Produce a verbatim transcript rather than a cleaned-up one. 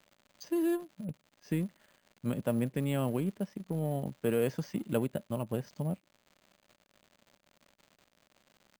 Sí, sí, eh, sí. Me- también tenía agüita así como, pero eso sí, la agüita no la puedes tomar.